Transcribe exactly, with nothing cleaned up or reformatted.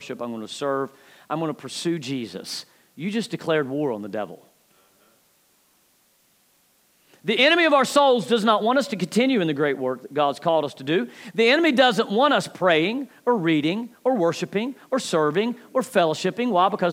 I'm going to serve. I'm going to pursue Jesus. You just declared war on the devil. The enemy of our souls does not want us to continue in the great work that God's called us to do. The enemy doesn't want us praying or reading or worshiping or serving or fellowshipping. Why? Because